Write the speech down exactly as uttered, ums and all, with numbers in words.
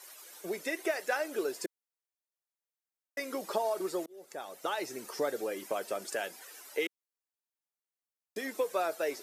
we did get danglers. To single card was a walkout. That is an incredible eighty-five times ten. It, two for birthdays.